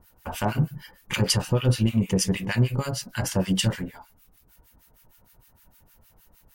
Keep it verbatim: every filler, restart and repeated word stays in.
Azad rechazó los límites británicos hasta dicho río.